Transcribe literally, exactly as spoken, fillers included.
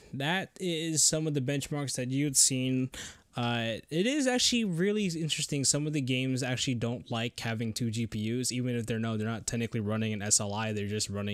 that is some of the benchmarks that you'd seen. Uh, it is actually really interesting. Some of the games actually don't like having two G P Us, even if they're no, they're not technically running an S L I. They're just running